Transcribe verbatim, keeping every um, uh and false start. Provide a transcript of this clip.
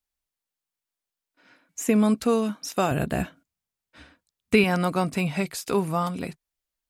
Simontault svarade: Det är någonting högst ovanligt.